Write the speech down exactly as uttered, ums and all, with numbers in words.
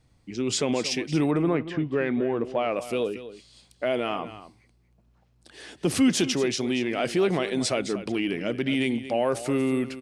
because it was so much. Dude, it would have been like two grand more to fly out of Philly. And um, the food situation leaving, I feel like my insides are bleeding. I've been eating bar food